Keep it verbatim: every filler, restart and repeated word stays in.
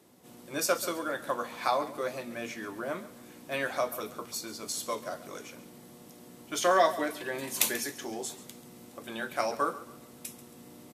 In this episode we're going to cover how to go ahead and measure your rim and your hub for the purposes of spoke calculation. To start off with, you're going to need some basic tools, a vernier caliper,